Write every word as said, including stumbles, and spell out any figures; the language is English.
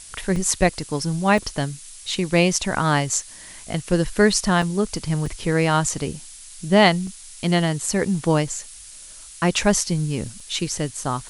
for his spectacles and wiped them. She raised her eyes, and for the first time looked at him with curiosity. Then, in an uncertain voice, "I trust in you," she said softly.